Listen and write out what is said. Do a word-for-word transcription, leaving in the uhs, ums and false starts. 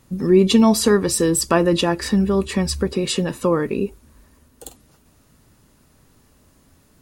Regional services by the Jacksonville Transportation Authority.